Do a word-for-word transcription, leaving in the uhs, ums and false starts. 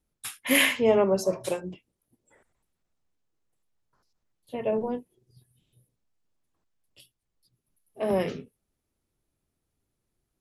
Ya no me sorprende. Pero bueno. Ay,